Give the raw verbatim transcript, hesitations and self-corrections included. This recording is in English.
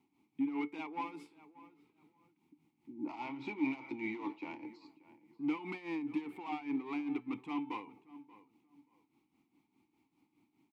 You know what that was? I'm assuming not the New York Giants. No man dare fly in the land of Matumbo.